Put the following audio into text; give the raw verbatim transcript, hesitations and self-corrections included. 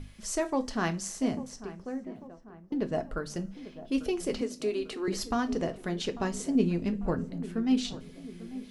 several times since declared of that person, he thinks it his duty to respond to that friendship by sending you important information.